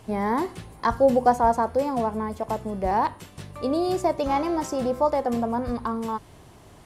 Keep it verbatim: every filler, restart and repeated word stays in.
Ya, aku buka salah satu yang warna coklat muda. Ini settingannya masih default ya teman-teman.